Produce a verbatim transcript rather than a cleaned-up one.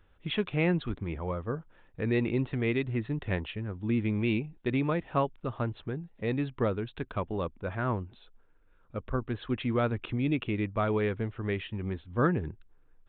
He shook hands with me, however, and then intimated his intention of leaving me that he might help the huntsman and his brothers to couple up the hounds, a purpose which he rather communicated by way of information to Miss Vernon,